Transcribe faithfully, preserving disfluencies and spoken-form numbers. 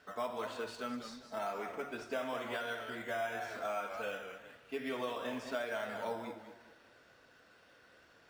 Bubbler Systems. Uh, we put this demo together for you guys uh, to give you a little insight on what we